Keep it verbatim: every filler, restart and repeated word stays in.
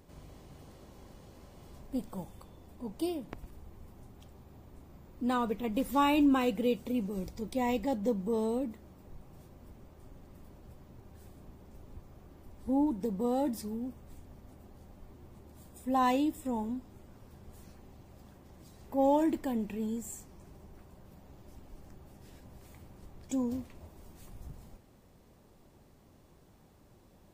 peacock. Okay. Now beta define migratory bird. तो क्या आएगा? The bird who the birds who fly from cold countries to